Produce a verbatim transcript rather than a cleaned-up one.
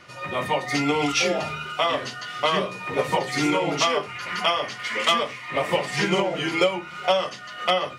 La force du nom, un, un, la force du nom, un, un, un, la force du nom, you know, un, un.